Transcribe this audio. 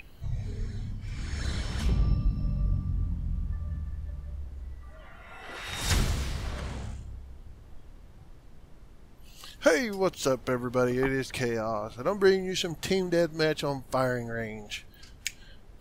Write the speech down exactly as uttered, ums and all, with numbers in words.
Hey, what's up everybody? It is Chaos, and I'm bringing you some Team Deathmatch on Firing Range.